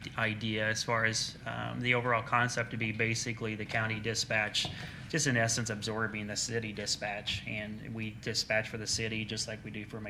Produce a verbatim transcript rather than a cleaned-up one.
idea as far as um, the overall concept to be basically the county dispatch, just in essence absorbing the city dispatch, and we dispatch for the city just like we do for